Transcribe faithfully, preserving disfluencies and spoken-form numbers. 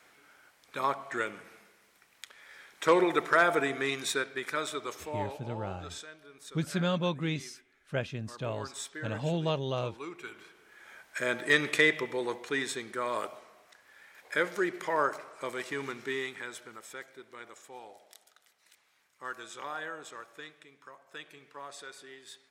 Doctrine. Total depravity means that because of the fall, here for the ride. With some elbow grease, fresh installs, and a whole lot of love. Polluted and incapable of pleasing God. Every part of a human being has been affected by the fall. Our desires, our thinking, pro- thinking processes,